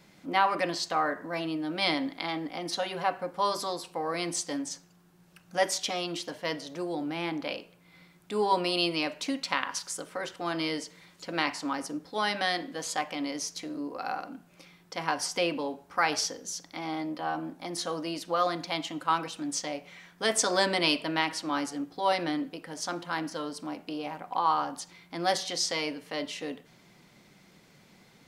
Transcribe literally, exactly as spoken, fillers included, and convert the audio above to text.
Now we're going to start reining them in. And, and so you have proposals, for instance, let's change the Fed's dual mandate. Dual meaning they have two tasks. The first one is to maximize employment. The second is to um, to have stable prices. And, um, and so these well-intentioned congressmen say, let's eliminate the maximize employment because sometimes those might be at odds. And let's just say the Fed should